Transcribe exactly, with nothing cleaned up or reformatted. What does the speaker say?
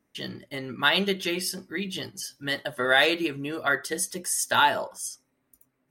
in mind-adjacent regions meant a variety of new artistic styles.